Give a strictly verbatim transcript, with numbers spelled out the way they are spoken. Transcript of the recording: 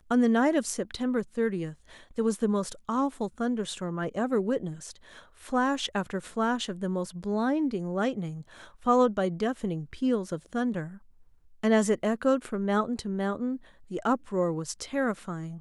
On the night of September thirtieth, there was the most awful thunderstorm I ever witnessed, flash after flash of the most blinding lightning, followed by deafening peals of thunder. And as it echoed from mountain to mountain, the uproar was terrifying.